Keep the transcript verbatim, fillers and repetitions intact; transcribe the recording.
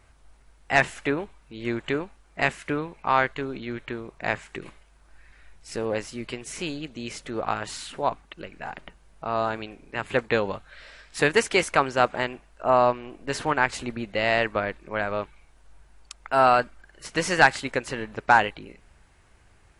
F two, U two, F two, R two, U two, F two. So as you can see, these two are swapped like that. Uh, I mean, they're flipped over. So if this case comes up, and um, this won't actually be there, but whatever. Uh, so this is actually considered the parity.